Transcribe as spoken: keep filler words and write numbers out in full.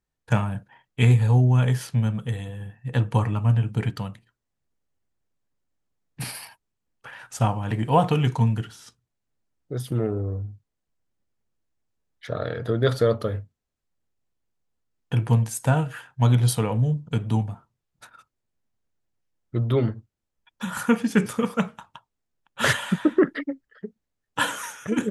تمام. ايه هو اسم آه، البرلمان البريطاني؟ صعب عليك، اوعى تقول لي كونجرس. اسمه مش عارف، طب دي اختيارات طيب. البوندستاغ، مجلس العموم، الدوما. الدوم. مفيش الدوما.